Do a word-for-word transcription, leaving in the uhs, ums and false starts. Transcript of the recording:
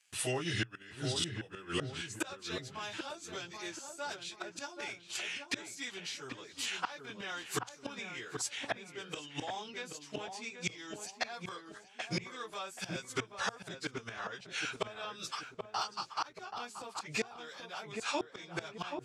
Before you hear it is, Subject, my husband is such a dummy. Dear Stephen Shirley, I've been married for twenty years, and it's been the longest twenty years ever. Neither of us has been perfect in the marriage, but um, I, I got myself together, and I was hoping that my